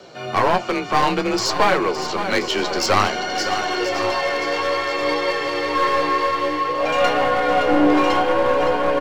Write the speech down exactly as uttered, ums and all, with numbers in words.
are often found in the spirals of nature's designs.